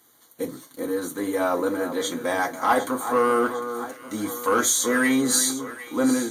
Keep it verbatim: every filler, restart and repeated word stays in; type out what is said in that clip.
It, it is the uh, limited edition back. I prefer the first series limited